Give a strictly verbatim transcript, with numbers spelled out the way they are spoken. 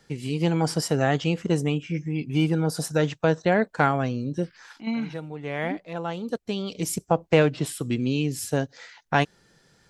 Vive numa sociedade, infelizmente, vi- vive numa sociedade patriarcal ainda, onde a mulher, Uhum. ela ainda tem esse papel de submissa,